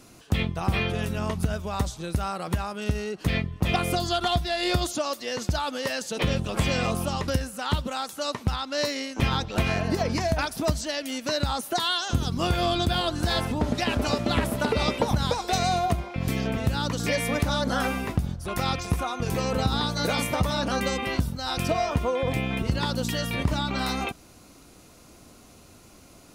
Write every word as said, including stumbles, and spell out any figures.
Tam pieniądze właśnie zarabiamy, pasażerowie już odjeżdżamy. Jeszcze tylko trzy osoby zabrać stąd mamy i nagle yeah, yeah. jak spod ziemi wyrasta mój ulubiony zespół Ghetto Blasta. Nowy znak i radość niesłychana, zobaczy samego rana Rastamana. Dobry znak i radość niesłychana.